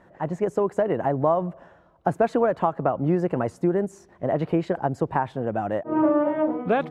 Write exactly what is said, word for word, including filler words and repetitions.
I just get so excited. I love, especially when I talk about music and my students and education, I'm so passionate about it. That